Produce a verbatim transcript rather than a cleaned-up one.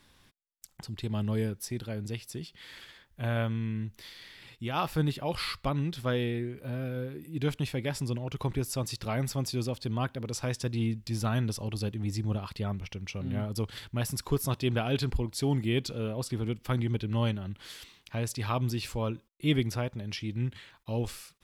zum Thema neue C dreiundsechzig. Ähm, ja, finde ich auch spannend, weil äh, ihr dürft nicht vergessen, so ein Auto kommt jetzt zwanzig dreiundzwanzig oder so auf den Markt, aber das heißt ja, die designen das Auto seit irgendwie sieben oder acht Jahren bestimmt schon. Mhm. Ja? Also meistens kurz nachdem der alte in Produktion geht, äh, ausgeliefert wird, fangen die mit dem neuen an. Heißt, die haben sich vor ewigen Zeiten entschieden, auf